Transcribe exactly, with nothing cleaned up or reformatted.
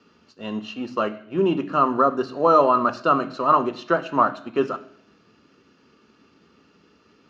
And she's like, you need to come rub this oil on my stomach so I don't get stretch marks, because I...